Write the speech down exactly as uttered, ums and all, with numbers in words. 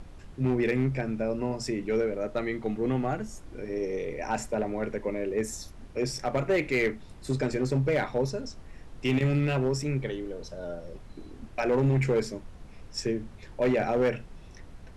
Me hubiera encantado, no, sí, yo de verdad también con Bruno Mars, eh, hasta la muerte con él. Es, es, aparte de que sus canciones son pegajosas, tiene una voz increíble, o sea, valoro mucho eso. Sí. Oye, a ver,